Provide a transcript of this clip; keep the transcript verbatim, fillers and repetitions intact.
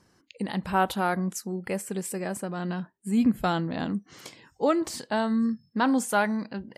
in ein paar Tagen zu Gästeliste Geisterbahn nach Siegen fahren werden. Und ähm, man muss sagen,